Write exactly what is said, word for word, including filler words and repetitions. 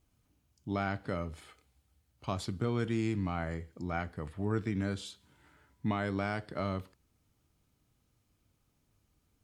lack of possibility, my lack of worthiness, my lack of